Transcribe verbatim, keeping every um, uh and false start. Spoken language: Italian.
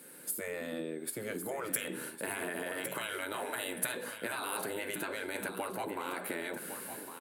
queste, queste svolti eh, in quell'enorme e dall'altro inevitabilmente Paul Pogba che